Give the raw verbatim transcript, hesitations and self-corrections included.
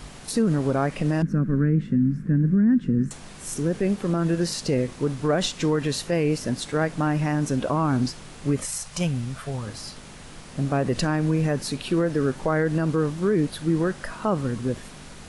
Sooner would I commence operations than the branches, slipping from under the stick, would brush George's face and strike my hands and arms with stinging force. And by the time we had secured the required number of roots, we were covered with